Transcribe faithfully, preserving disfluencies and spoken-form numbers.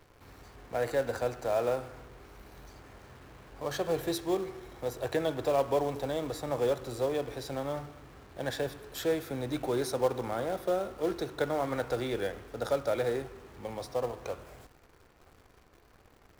بعد كده دخلت على هو شبه الفيسبول بس اكنك بتلعب بار وانت نايم، بس انا غيرت الزاويه بحيث ان انا انا شايف شايف ان دي كويسه برضو معايا، فقلت كنوع من التغيير يعني، فدخلت عليها ايه بالمسطره والكابل.